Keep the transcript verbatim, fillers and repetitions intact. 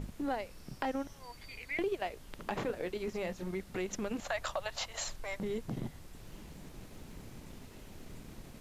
Like, I don't know, he really like, I feel like really using it as a replacement psychologist maybe.